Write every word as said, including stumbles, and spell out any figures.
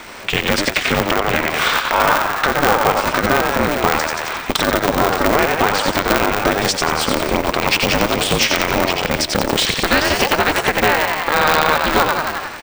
Через систему управления. А когда оплатить, когда открыть пасть? Когда только открывает пасть, вы тогда на дистанцию, ну, потому что в этом случае не может, в принципе, выпустить. Подождите, давайте тогда, Иван,